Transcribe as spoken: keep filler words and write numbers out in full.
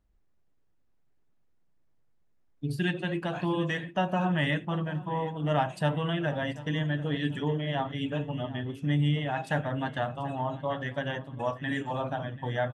दूसरे तरीका तो देखता था मैं, पर मेरे को उधर अच्छा तो नहीं लगा, इसके लिए मैं तो ये जो मैं अभी इधर हूँ ना, मैं उसमें ही अच्छा करना चाहता हूँ। और तो और देखा जाए तो बॉस ने भी बोला था मेरे को यार